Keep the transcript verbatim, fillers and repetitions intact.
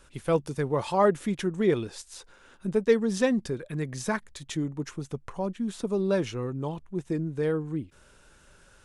He felt that they were hard-featured realists, and that they resented an exactitude which was the produce of a leisure not within their reach.